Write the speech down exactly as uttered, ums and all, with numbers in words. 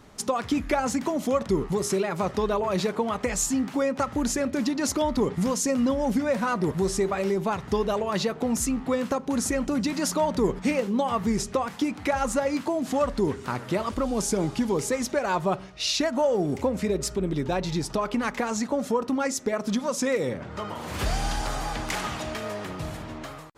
Estoque Casa e Conforto. Você leva toda a loja com até cinquenta por cento de desconto. Você não ouviu errado. Você vai levar toda a loja com cinquenta por cento de desconto. Renove Estoque Casa e Conforto. Aquela promoção que você esperava chegou. Confira a disponibilidade de estoque na Casa e Conforto mais perto de você.